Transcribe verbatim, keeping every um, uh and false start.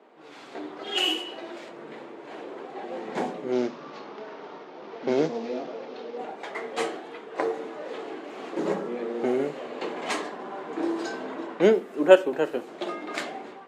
हम्म हम्म हम्म उधर से उधर से